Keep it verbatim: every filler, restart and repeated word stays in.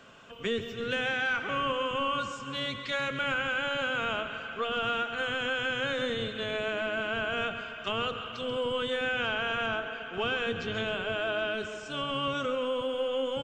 مثل حسنك ما رأينا قط يا وجه